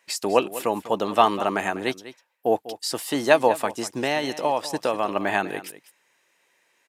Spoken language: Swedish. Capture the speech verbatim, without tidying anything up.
Ståhl från podden Vandra med Henrik. Och Sofia var faktiskt med i ett avsnitt av Vandra med Henrik.